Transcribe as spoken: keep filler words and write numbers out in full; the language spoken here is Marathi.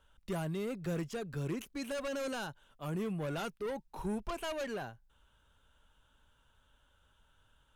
त्याने घरच्या घरीच पिझ्झा बनवला आणि मला तो खूपच आवडला.